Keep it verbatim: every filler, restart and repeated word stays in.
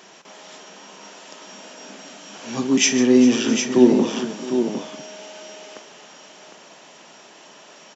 Могучий рейнджер турбо